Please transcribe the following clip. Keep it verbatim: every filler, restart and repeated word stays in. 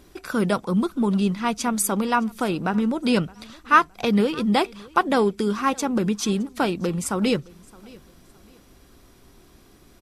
khởi động ở mức một nghìn hai trăm sáu mươi lăm phẩy ba mươi mốt điểm. hát en ích Index bắt đầu từ hai trăm bảy mươi chín phẩy bảy mươi sáu điểm.